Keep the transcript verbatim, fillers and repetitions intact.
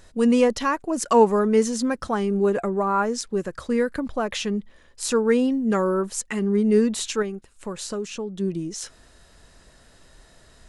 When the attack was over, Missus McLean would arise with a clear complexion, serene nerves, and renewed strength for social duties.